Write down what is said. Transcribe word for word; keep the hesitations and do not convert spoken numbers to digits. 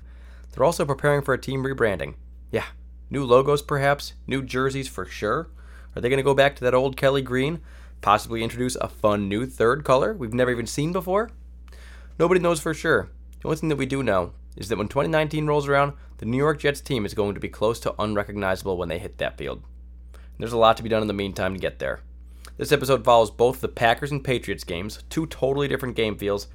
They're also preparing for a team rebranding. Yeah, new logos perhaps, new jerseys for sure. Are they going to go back to that old Kelly green? Possibly introduce a fun new third color we've never even seen before? Nobody knows for sure. The only thing that we do know is that when twenty nineteen rolls around, the New York Jets team is going to be close to unrecognizable when they hit that field. And there's a lot to be done in the meantime to get there. This episode follows both the Packers and Patriots games, two totally different game feels,